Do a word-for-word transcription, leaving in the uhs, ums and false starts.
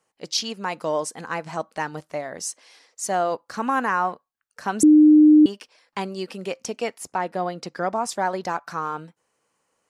achieve my goals and I've helped them with theirs. So come on out, come speak, and you can get tickets by going to girl boss rally dot com